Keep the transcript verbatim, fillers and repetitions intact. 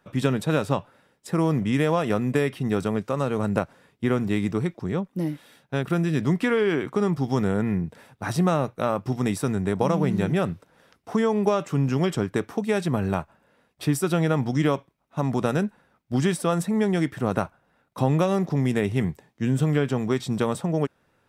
비전을 찾아서 새로운 미래와 연대에 긴 여정을 떠나려고 한다. 이런 얘기도 했고요. 네. 그런데 이제 눈길을 끄는 부분은 마지막 부분에 있었는데 뭐라고 했냐면 포용과 존중을 절대 포기하지 말라. 질서정연한 무기력함보다는 무질서한 생명력이 필요하다. 건강한 국민의힘, 윤석열 정부의 진정한 성공을